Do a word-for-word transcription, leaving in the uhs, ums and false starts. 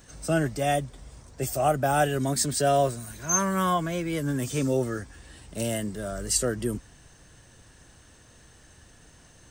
son or dad, they thought about it amongst themselves. And like, I don't know, maybe. And then they came over and uh, they started doing